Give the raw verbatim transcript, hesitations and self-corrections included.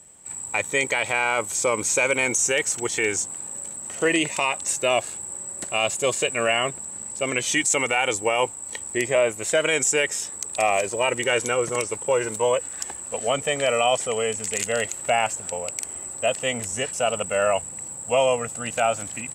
I think I have some seven N six, which is pretty hot stuff, uh, still sitting around. So I'm going to shoot some of that as well, because the seven N six, uh, as a lot of you guys know, is known as the poison bullet. But one thing that it also is, is a very fast bullet. That thing zips out of the barrel well over three thousand feet